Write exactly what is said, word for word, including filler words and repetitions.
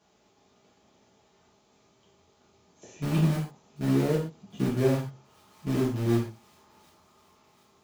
фильм я тебя люблю